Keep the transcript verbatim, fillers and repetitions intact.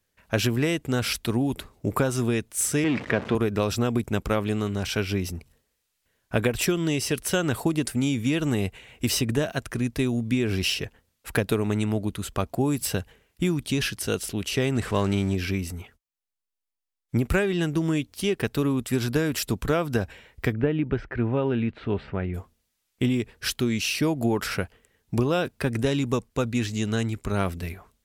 оживляет наш труд, указывает цель, к которой должна быть направлена наша жизнь. Огорченные сердца находят в ней верное и всегда открытое убежище, в котором они могут успокоиться и утешиться от случайных волнений жизни. Неправильно думают те, которые утверждают, что правда когда-либо скрывала лицо свое, или, что еще горше, была когда-либо побеждена неправдою.